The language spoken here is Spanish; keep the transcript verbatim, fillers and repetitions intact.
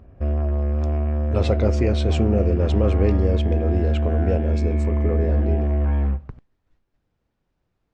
Las acacias es una de las más bellas melodías colombianas del folclore andino.